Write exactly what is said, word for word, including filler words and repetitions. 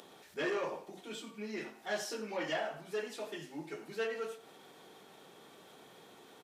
D'ailleurs, pour te soutenir, un seul moyen, vous allez sur Facebook, vous avez votre